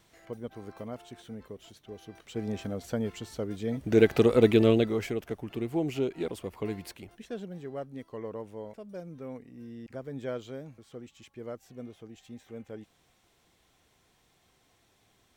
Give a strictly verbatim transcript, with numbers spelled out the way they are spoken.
podmiotów wykonawczych, w sumie około trzystu osób przewinie się na scenie przez cały dzień. Dyrektor Regionalnego Ośrodka Kultury w Łomży Jarosław Cholewicki. Myślę, że będzie ładnie, kolorowo. To będą i gawędziarze, soliści śpiewacy, będą soliści instrumentaliści.